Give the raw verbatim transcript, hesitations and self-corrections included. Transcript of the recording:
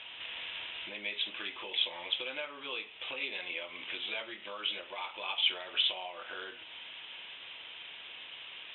And they made some pretty cool songs, but I never really played any of them because every version of Rock Lobster I ever saw or heard